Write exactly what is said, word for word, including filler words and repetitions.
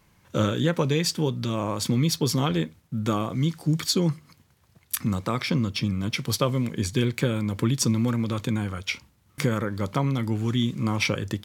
Je pa dejstvo, da smo mi spoznali, da mi kupcu na takšen način, ne, če postavimo izdelke na polico, ne moremo dati največ, ker ga tam nagovori naša etiketa.